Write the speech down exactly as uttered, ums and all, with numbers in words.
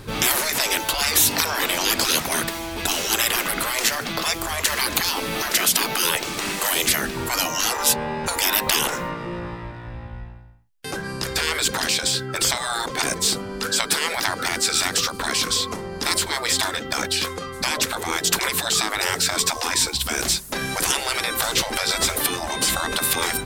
Everything in place and ready like clockwork. Call one eight hundred Grainger, click Grainger dot com, or just stop by. Grainger, for the ones who get it done. Time is precious, and so are our pets. So time with our pets is extra precious. That's why we started Dutch. Dutch provides twenty-four seven access to licensed vets with unlimited virtual visits and follow-ups for up to five